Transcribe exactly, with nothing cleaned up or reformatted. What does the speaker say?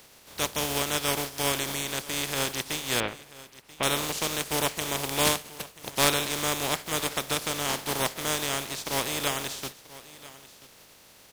اتقوا ونذر الظالمين فيها جثيا. قال المصنف رحمه الله: قال الإمام أحمد: حدثنا عبد الرحمن عن إسرائيل عن السد